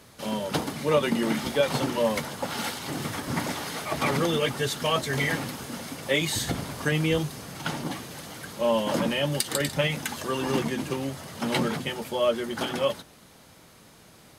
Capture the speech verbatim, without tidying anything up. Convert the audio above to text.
Um, what other gear? We got some, uh, I really like this sponsor here, Ace Premium uh, enamel spray paint. It's a really, really good tool in order to camouflage everything up.